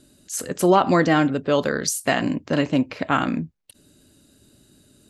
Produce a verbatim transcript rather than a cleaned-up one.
it's, it's a lot more down to the builders than than I think um,